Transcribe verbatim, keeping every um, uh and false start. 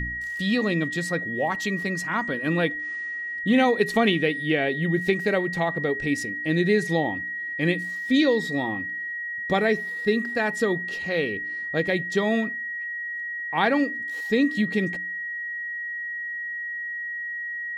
feeling of just like watching things happen. And like, you know, it's funny that yeah, you would think that I would talk about pacing, and it is long and it feels long, but I think that's okay. Like I don't, I don't think you can